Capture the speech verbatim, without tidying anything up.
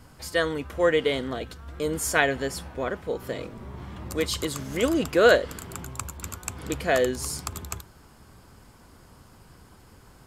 accidentally poured it in, like, inside of this water pool thing, which is really good, because